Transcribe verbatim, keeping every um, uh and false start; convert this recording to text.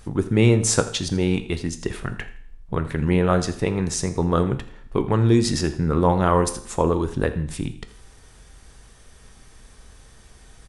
But with me and such as me, it is different. One can realize a thing in a single moment, but one loses it in the long hours that follow with leaden feet.